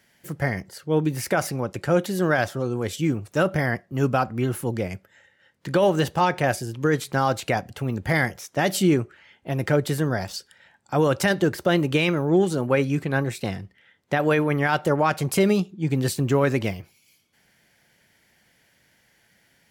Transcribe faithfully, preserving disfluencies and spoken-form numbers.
For parents, we'll be discussing what the coaches and refs really wish you, the parent, knew about the beautiful game. The goal of this podcast is to bridge the knowledge gap between the parents, that's you, and the coaches and refs. I will attempt to explain the game and rules in a way you can understand. That way, when you're out there watching Timmy, you can just enjoy the game.